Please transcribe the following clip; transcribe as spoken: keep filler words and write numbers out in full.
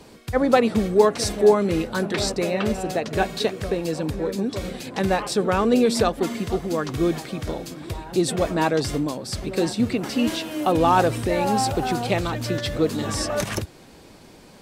Everybody who works for me understands that that gut check thing is important, and that surrounding yourself with people who are good people is what matters the most, because you can teach a lot of things, but you cannot teach goodness.